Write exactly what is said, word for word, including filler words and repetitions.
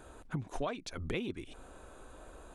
I'm quite a baby.